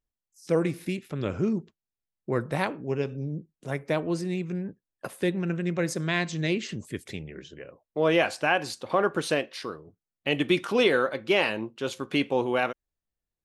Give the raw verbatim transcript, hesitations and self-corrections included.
thirty feet from the hoop, where that would have, like, that wasn't even a figment of anybody's imagination fifteen years ago. Well, yes, that is one hundred percent true. And to be clear, again, just for people who haven't